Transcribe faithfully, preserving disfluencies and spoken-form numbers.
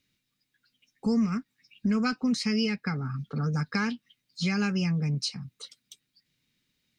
Coma no va aconseguir acabar, però el Dakar ja l'havia enganxat.